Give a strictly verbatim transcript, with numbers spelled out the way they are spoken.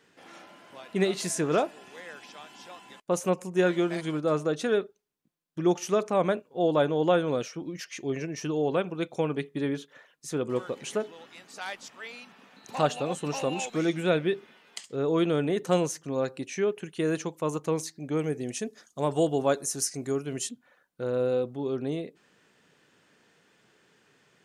Yine içi Silver'a. Pasın atıldığı yer gördüğünüz gibi biraz daha içeri. Blokçular tamamen o olayını olay olan. Şu üç oyuncunun üçü de o olay. Buradaki cornerback birebir Silver'a bloklatmışlar. Taşlarla sonuçlanmış. Böyle güzel bir e, oyun örneği tunnel screen olarak geçiyor. Türkiye'de çok fazla tunnel screen görmediğim için ama bol bol wide receiver screen gördüğüm için e, bu örneği